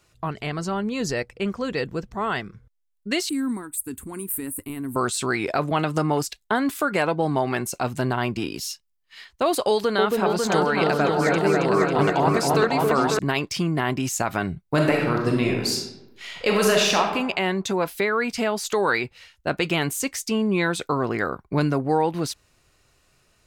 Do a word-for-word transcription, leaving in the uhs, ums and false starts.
on Amazon Music, included with Prime. This year marks the twenty-fifth anniversary of one of the most unforgettable moments of the nineties. Those old enough have a story about where they were on August thirty-first, nineteen ninety-seven, when they heard the news. It was a shocking end to a fairy tale story that began sixteen years earlier, when the world was